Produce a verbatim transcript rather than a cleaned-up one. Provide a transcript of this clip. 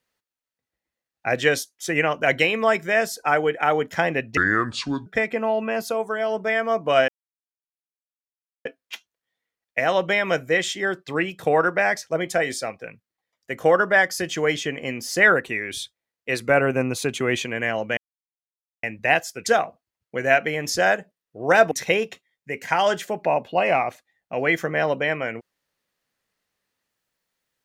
I just, so, you know, a game like this, I would, I would kind of dance with picking Ole Miss over Alabama, but Alabama this year, three quarterbacks. Let me tell you something. The quarterback situation in Syracuse is better than the situation in Alabama. And that's the, so with that being said, Rebel take the college football playoff away from Alabama and